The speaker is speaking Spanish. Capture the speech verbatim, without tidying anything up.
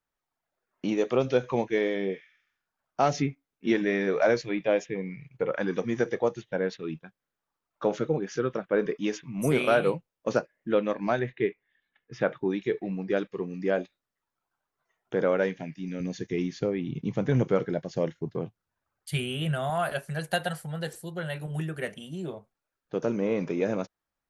Y de pronto es como que, ah, sí, y el de Arabia Saudita es en, pero el de dos mil treinta y cuatro es en Arabia Saudita. Como fue como que cero transparente y es muy raro. Sí, O sea, lo normal es que se adjudique un mundial por un mundial, pero ahora Infantino no sé qué hizo y Infantino es lo peor que le ha pasado al fútbol. sí, no, al final está transformando el fútbol en algo muy lucrativo. Totalmente, y además